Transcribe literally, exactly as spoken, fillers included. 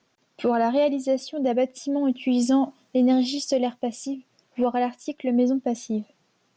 Pour la réalisation d'un bâtiment utilisant l'énergie solaire passive, voir l'article maison passive.